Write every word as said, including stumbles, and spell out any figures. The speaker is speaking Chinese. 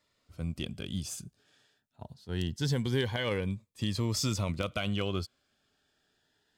分点的意思。好，所以之前不是还有人提出市场比较担忧的，